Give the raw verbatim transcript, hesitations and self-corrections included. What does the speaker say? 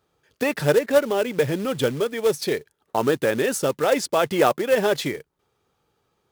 તે ખરેખર મારી બહેનનો જન્મદિવસ છે. અમે તેને સરપ્રાઈઝ પાર્ટી આપી રહ્યાં છીએ.